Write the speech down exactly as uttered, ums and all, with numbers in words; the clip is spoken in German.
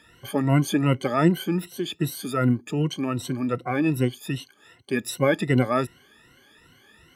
Von neunzehnhundertdreiundfünfzig bis zu seinem Tod neunzehnhunderteinundsechzig der zweite General